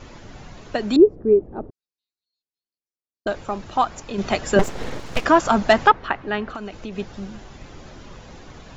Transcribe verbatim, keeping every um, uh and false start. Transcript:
But these grades are from ports in Texas because of better pipeline connectivity.